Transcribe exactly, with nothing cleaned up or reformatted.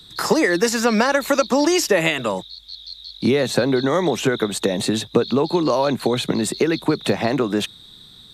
Clear this is a matter for the police to handle. Yes, under normal circumstances, but local law enforcement is ill-equipped to handle this